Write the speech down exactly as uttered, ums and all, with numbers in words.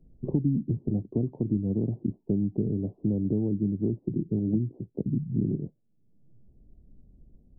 Kubi es el actual coordinador asistente en la Shenandoah University en Winchester, Virginia.